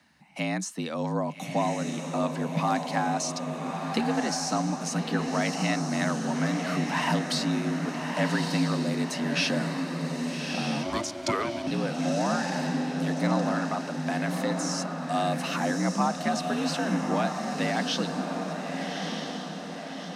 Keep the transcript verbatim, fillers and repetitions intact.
enhance the overall quality of your podcast. Think of it as some, it's like your right-hand man or woman who helps you with everything related to your show. Um, That's dope. Do it more, and you're going to learn about the benefits of hiring a podcast producer and what they actually